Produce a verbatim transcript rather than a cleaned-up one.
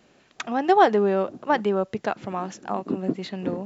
I wonder what they will what they will pick up from our our conversation though